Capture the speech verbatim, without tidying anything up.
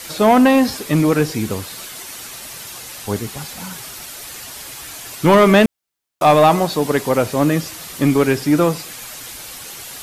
Corazones endurecidos. Puede pasar. Normalmente hablamos sobre corazones endurecidos